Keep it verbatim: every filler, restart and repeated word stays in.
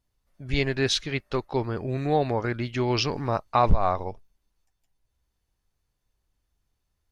Viene descritto come un uomo religioso ma avaro.